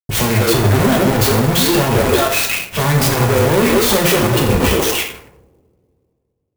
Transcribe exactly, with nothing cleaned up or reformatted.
Finds out the way of social activities.